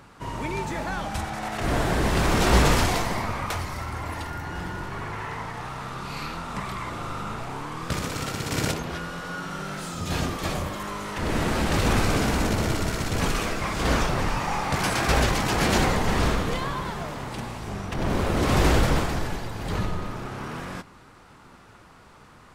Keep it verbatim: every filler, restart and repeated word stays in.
We need your help!